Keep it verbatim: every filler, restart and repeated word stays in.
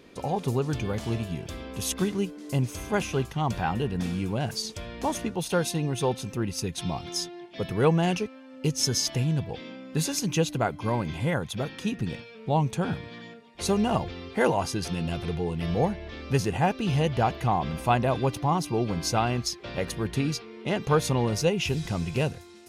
all delivered directly to you, discreetly and freshly compounded in the U S Most people start seeing results in three to six months. But the real magic? It's sustainable. This isn't just about growing hair, it's about keeping it long term. So no, hair loss isn't inevitable anymore. Visit happy head dot com and find out what's possible when science, expertise, and personalization come together.